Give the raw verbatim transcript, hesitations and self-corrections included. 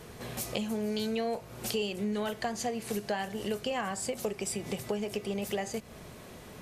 Es un niño que no alcanza a disfrutar lo que hace, porque si después de que tiene clases